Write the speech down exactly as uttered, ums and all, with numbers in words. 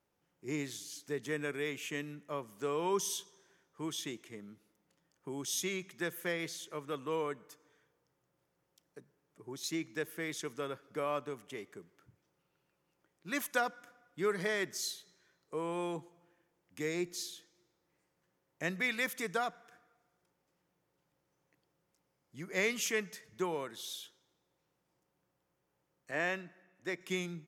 is the generation of those who seek him, who seek the face of the Lord, who seek the face of the God of Jacob. Lift up your heads, O gates, and be lifted up, you ancient doors, and the King